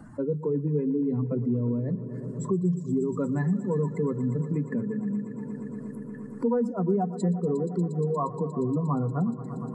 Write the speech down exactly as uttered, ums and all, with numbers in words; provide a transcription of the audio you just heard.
अगर कोई भी वैल्यू यहाँ पर दिया हुआ है उसको जस्ट जीरो करना है और ओके बटन पर क्लिक कर देना है। तो गाइस अभी आप चेक करोगे तो जो आपको प्रॉब्लम आ रहा था